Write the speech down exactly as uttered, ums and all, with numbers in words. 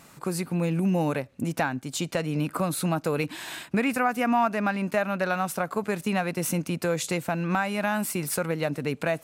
così come l'umore di tanti cittadini consumatori. Ben ritrovati a Modem. All'interno della nostra copertina avete sentito Stefan Meyerans, il sorvegliante dei prezzi